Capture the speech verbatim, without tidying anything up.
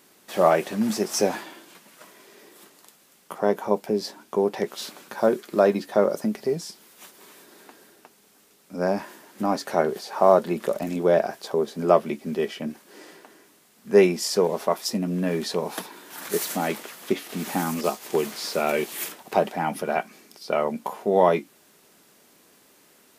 For items, it's a Crag Hoppers Gore-Tex coat, ladies coat I think it is. There, nice coat, it's hardly got any wear at all, it's in lovely condition. These sort of, I've seen them new, sort of, it's made fifty pounds upwards, so I paid a pound for that. So I'm quite